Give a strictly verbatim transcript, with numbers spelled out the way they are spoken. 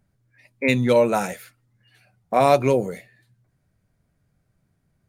in your life. Ah, glory.